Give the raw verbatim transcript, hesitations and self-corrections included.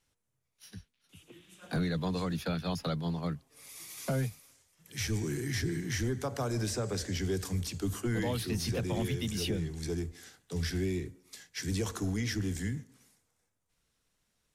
Ah oui, la banderole, il fait référence à la banderole. Ah oui. Je je je vais pas parler de ça parce que je vais être un petit peu cru. Bon, si tu n'as pas envie, démissionne. Vous allez. Donc je vais je vais dire que oui, je l'ai vu.